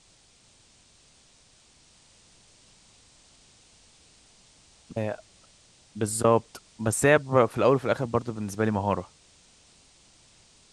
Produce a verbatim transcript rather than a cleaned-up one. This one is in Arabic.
هي بالظبط، بس هي ب- في الاول وفي الاخر برضو بالنسبه لي مهاره.